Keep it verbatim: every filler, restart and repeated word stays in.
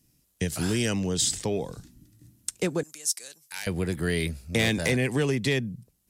if Liam was Thor. It wouldn't be as good. I would agree. And that. and it really did